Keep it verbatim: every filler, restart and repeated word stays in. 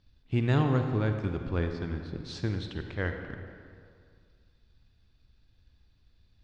He now recollected the place and its sinister character.